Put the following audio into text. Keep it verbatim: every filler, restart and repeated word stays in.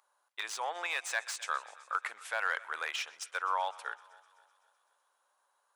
It is only its external or confederate relations that are altered.